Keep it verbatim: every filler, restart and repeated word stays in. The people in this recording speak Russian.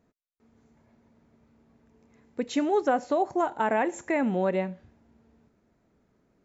почему засохло аральское море